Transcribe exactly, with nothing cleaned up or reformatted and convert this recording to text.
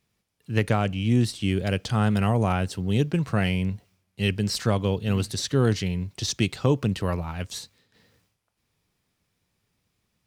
that God used you at a time in our lives when we had been praying, it had been struggle, and it was discouraging, to speak hope into our lives.